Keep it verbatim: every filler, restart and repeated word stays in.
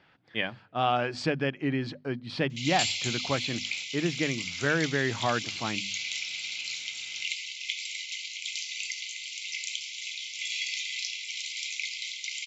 yeah, uh, said that it is uh, said yes to the question. It is getting very, very hard to find.